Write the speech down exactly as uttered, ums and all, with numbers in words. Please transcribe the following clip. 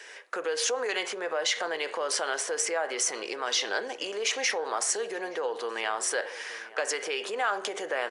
Kıbrıs Rum Yönetimi Başkanı Nikos Anastasiadis'in imajının iyileşmiş olması yönünde olduğunu yazdı. Gazete yine ankete dayanan